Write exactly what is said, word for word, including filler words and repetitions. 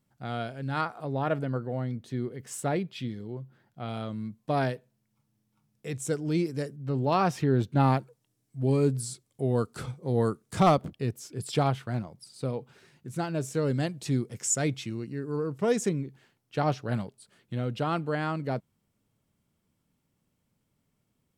Uh, not a lot of them are going to excite you, um, but it's at least that the loss here is not Woods or or Kupp. It's it's Josh Reynolds. So it's not necessarily meant to excite you. You're replacing Josh Reynolds. You know, John Brown got